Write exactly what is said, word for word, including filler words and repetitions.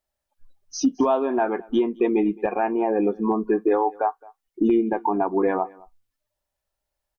Situado en la vertiente mediterránea de los montes de Oca, linda con la Bureba.